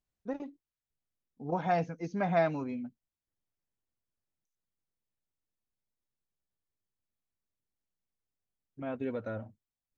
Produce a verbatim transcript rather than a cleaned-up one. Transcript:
नहीं, वो है इस, इसमें है मूवी में। मैं तुझे बता रहा हूँ।